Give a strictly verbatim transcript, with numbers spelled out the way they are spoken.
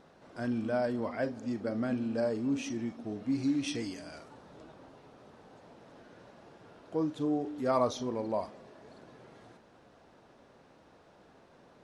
أن لا يعذب من لا يشرك به شيئا. قلت: يا رسول الله،